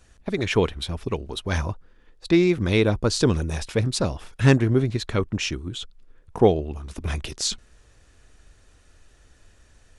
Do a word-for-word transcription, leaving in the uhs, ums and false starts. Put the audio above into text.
Having assured himself that all was well, Steve made up a similar nest for himself, and, removing his coat and shoes, crawled under the blankets.